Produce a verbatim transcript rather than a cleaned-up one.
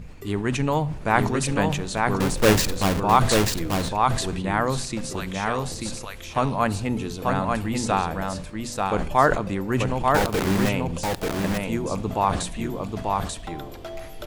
The original backless benches were replaced by box by box with narrow seats like narrow seats hung on hinges around three sides. Around three sides. But part of the original part of the original pulpit remains. View of the box view of the box view.